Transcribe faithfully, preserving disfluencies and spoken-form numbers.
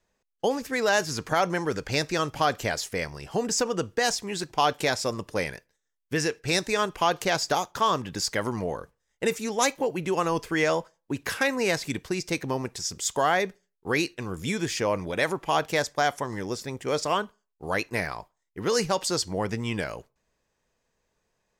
Only Three Lads is a proud member of the Pantheon podcast family, home to some of the best music podcasts on the planet. Visit pantheon podcast dot com to discover more. And if you like what we do on O three L, we kindly ask you to please take a moment to subscribe, rate, and review the show on whatever podcast platform you're listening to us on right now. It really helps us more than you know.